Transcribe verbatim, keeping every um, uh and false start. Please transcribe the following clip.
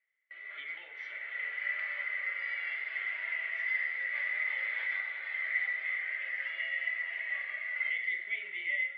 In borsa. E che quindi è